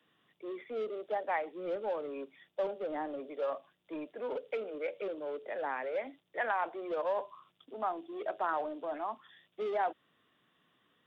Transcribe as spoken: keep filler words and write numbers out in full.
ဒီစီဒီတက်ကရဲဘော်တွေသုံးစင်ကနေပြီးတော့ဒီသူတို့အိမ်နေတဲ့အိမ်ကိုတက်လာတယ်တက်လာပြီးတော့ဦးမောင်ကြီးအပါဝင်ပေါ့နော်ဒီရောက်